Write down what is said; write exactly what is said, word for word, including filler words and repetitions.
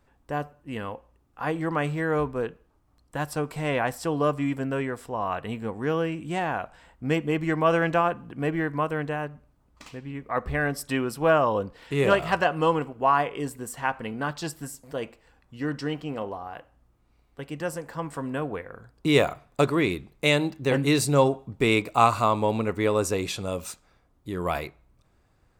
that, you know, I you're my hero, but that's okay. I still love you even though you're flawed. And you go, really? Yeah. Maybe, maybe your mother and dad, maybe your mother and dad, maybe you, our parents do as well. And yeah. you like have that moment of why is this happening? Not just this, like, you're drinking a lot. Like, it doesn't come from nowhere. Yeah, agreed. And there and, is no big aha moment of realization of, you're right.